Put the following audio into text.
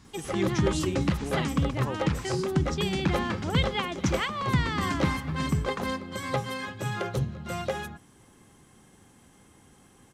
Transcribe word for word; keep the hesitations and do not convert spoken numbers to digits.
The future seemed blank and hopeless.